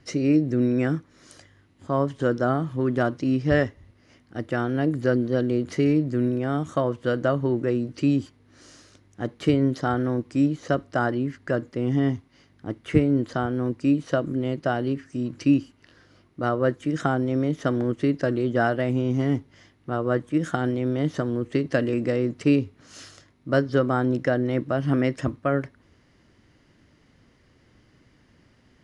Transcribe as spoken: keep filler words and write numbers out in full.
से दुनिया खौफज़दा हो जाती है। अचानक ज़लज़ले से दुनिया खौफज़दा हो गई थी। अच्छे इंसानों की सब तारीफ़ करते हैं। अच्छे इंसानों की सब ने तारीफ़ की थी। बावर्ची खाने में समोसे तले जा रहे हैं। बावर्ची खाने में समोसे तले गए थे। बदज़ुबानी करने पर हमें थप्पड़